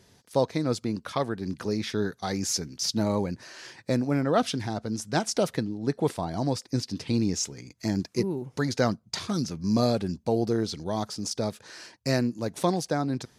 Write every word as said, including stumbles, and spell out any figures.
volcanoes being covered in glacier ice and snow. And, and when an eruption happens, that stuff can liquefy almost instantaneously. And it Ooh. brings down tons of mud and boulders and rocks and stuff and like funnels down into